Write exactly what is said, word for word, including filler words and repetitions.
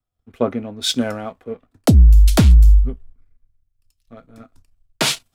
and plug in on the snare output. Oop, like that.